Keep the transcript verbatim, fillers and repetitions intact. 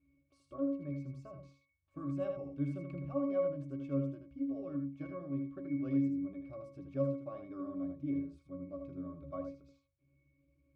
start to make some sense. For example, there's some compelling evidence that shows that people are generally pretty lazy when it comes to justifying their own ideas when left to their own devices.